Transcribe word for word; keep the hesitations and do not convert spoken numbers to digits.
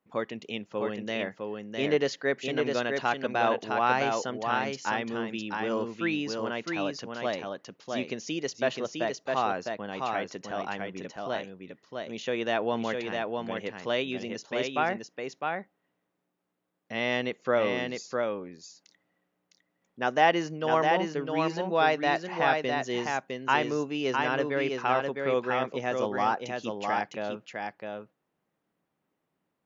important info important in there. Info in there. In the description, in the I'm going to talk about talk why about sometimes why iMovie will iMovie freeze will when I tell it to play. Tell it to play. So you can see the special so effect pause when I tried to tell iMovie to play. to play. Let me show you that one more time. You that one more hit play using the space bar. Using the space bar. And it froze. And it froze. Now that is normal. Now that is the normal. reason why the reason that why happens that is happens iMovie is not a very powerful program. It has a lot to keep track of.